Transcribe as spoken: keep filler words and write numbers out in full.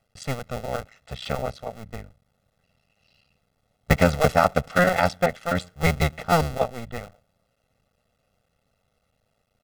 see with the Lord to show us what we do. Because without the prayer aspect first, we become what we do.